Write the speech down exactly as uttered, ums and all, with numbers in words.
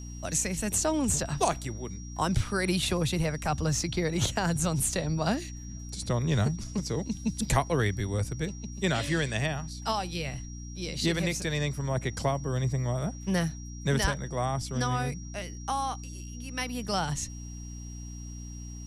What, to see if they'd stolen stuff? Like you wouldn't. I'm pretty sure she'd have a couple of security guards on standby. Just on, you know, that's all. Cutlery would be worth a bit. You know, if you're in the house. Oh, yeah. Yeah. You ever nicked some... anything from like a club or anything like that? Nah. Never nah. taken a glass or anything? No. Uh, oh, maybe a glass.